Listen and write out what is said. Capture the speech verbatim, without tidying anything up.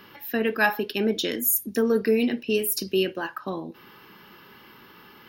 Photographic images, the lagoon appears to be a black hole.